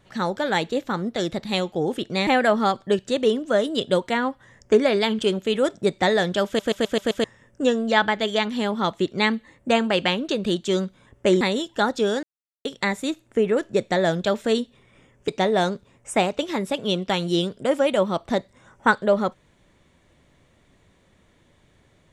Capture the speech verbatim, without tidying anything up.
khẩu các loại chế phẩm từ thịt heo của Việt Nam. Heo đầu hộp được chế biến với nhiệt độ cao, tỷ lệ lan truyền virus dịch tả lợn châu Phi. Nhưng do pate gan heo hộp Việt Nam đang bày bán trên thị trường bị thấy có chứa ít axit virus dịch tả lợn châu Phi, dịch tả lợn sẽ tiến hành xét nghiệm toàn diện đối với đầu hộp thịt hoặc đầu hộp